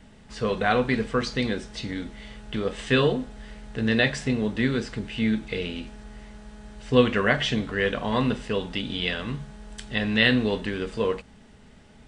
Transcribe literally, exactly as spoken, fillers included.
So that'll be the first thing, is to do a fill. Then the next thing we'll do is compute a flow direction grid on the filled D E M, and then we'll do the flow